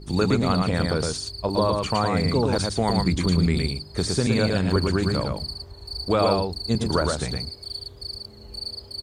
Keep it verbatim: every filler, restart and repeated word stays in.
Living on campus, a love triangle has formed between me, Ksenia, and Rodrigo. Well, interesting.